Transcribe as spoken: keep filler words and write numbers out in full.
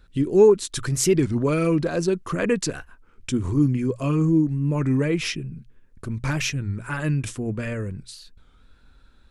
You ought to consider the world as a creditor, to whom you owe moderation, compassion, and forbearance.